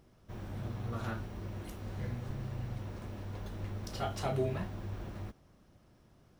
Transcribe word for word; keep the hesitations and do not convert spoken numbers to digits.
นะครับชาชาบูไหม